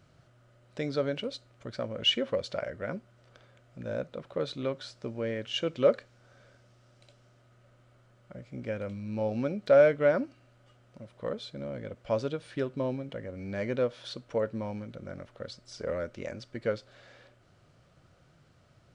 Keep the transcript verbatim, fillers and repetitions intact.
things of interest, for example a shear force diagram. And that of course looks the way it should look. I can get a moment diagram, of course, you know, I get a positive field moment, I get a negative support moment, and then of course it's zero at the ends, because